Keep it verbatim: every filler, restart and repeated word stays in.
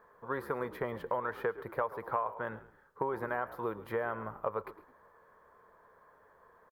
recently changed ownership to Kelsey Kaufman, who is an absolute gem of a